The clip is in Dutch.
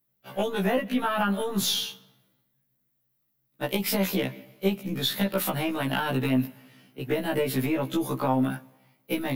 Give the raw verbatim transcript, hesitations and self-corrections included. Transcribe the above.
Onderwerp je maar aan ons. Maar ik zeg je, ik die de schepper van hemel en aarde ben, ik ben naar deze wereld toegekomen in mijn